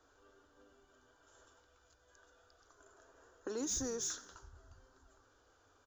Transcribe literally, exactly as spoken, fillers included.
лишишь